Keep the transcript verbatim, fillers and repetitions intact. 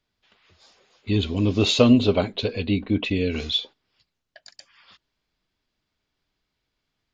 He is one of the sons of actor Eddie Gutierrez.